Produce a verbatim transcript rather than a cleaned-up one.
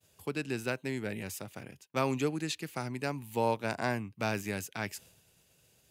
خودت لذت نمیبری از سفرت. و اونجا بودش که فهمیدم واقعاً بعضی از عکس